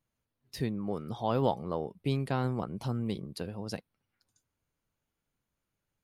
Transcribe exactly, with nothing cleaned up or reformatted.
屯門海皇路邊間雲吞麵最好食